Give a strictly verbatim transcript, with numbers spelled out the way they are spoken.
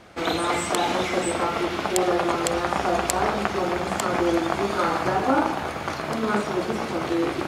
A nostra associativa cultura na nossa parte, então, nós sabemos de nada, o nosso discurso